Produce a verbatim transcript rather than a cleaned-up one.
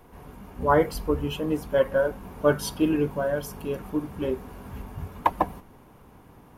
White's position is better, but still requires careful play.